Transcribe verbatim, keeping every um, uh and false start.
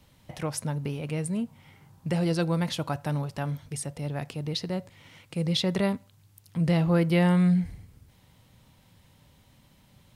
rossznak bélyegezni, de hogy azokból meg sokat tanultam, visszatérve a kérdésedet, kérdésedre, de hogy... Um,